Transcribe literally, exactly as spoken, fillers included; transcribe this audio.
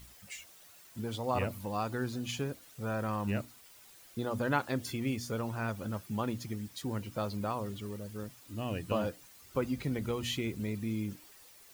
There's a lot yep. of vloggers and shit that, um, yep. you know, they're not M T V, so they don't have enough money to give you two hundred thousand dollars or whatever. No, they don't. But, but you can negotiate maybe